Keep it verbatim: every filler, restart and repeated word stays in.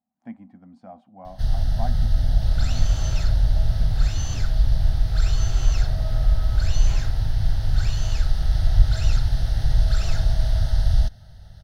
thinking to themselves, well, I'd like to do